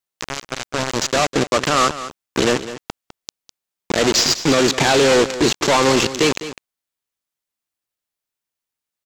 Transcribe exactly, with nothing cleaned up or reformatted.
Stuff, and if I can't, you know, maybe it's not as paleo as primal as you think.